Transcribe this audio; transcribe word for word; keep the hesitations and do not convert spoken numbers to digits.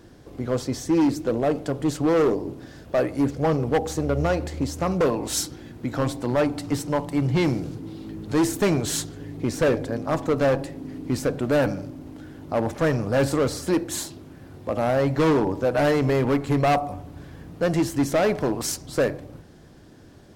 because he sees the light of this world. But if one walks in the night, he stumbles, because the light is not in him. These things he said, and after that he said to them, our friend Lazarus sleeps, but I go that I may wake him up. Then his disciples said,